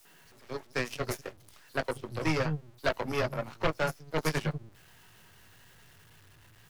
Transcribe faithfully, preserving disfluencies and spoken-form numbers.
yo qué sé, la consultoría, la comida para mascotas, o qué sé yo.